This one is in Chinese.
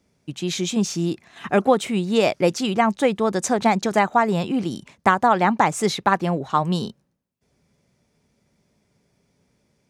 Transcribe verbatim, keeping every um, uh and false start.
与即时讯息。而过去一夜累计雨量最多的测站就在花莲玉里，达到 两百四十八点五毫米。